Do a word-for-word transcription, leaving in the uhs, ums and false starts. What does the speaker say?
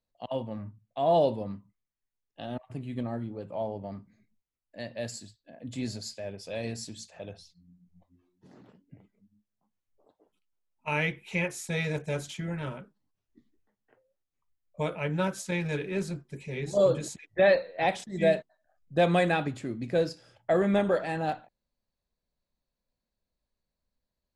All of them, all of them. And I don't think you can argue with all of them. Es, Jesus status, Jesus status. I can't say that that's true or not. But I'm not saying that it isn't the case. Well, just that actually that that might not be true, because I remember Anna